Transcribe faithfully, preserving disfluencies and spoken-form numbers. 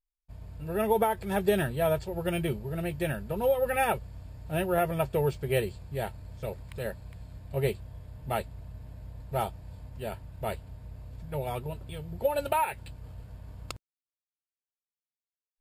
We're going to go back and have dinner. Yeah, that's what we're going to do. We're going to make dinner. Don't know what we're going to have. I think we're having leftover spaghetti. Yeah, so, there. Okay, bye. Well, yeah, bye. No, I'll go, you know, we're going in the back.